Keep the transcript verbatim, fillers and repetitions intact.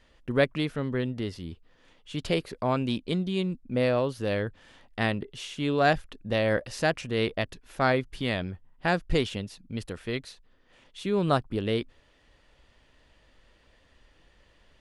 directly from Brindisi. She takes on the Indian males there, and she left there Saturday at five p.m. Have patience, Mister Fix. She will not be late.